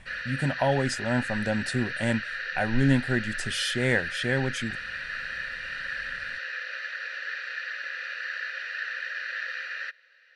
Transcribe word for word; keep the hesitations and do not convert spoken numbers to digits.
you can always learn from them too. And I really encourage you to share, share what you